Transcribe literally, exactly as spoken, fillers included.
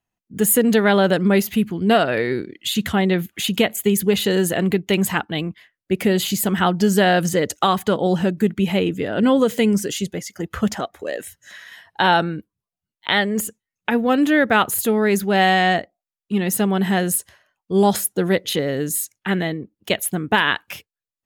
the Cinderella that most people know, she kind of, she gets these wishes and good things happening because she somehow deserves it after all her good behavior and all the things that she's basically put up with. Um, and I wonder about stories where, you know, someone has lost the riches and then gets them back.